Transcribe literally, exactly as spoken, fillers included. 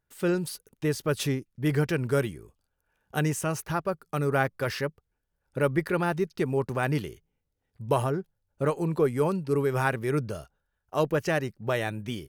Films त्यसपछि विघटन गरियो अनि संस्थापक अनुराग कश्यप र विक्रमादित्य मोटवानीले बहल र उनको यौन दुर्व्यवहारविरुद्ध औपचारिक बयान दिए।